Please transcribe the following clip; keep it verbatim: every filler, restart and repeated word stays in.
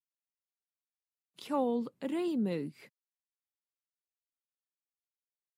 ceol réimeach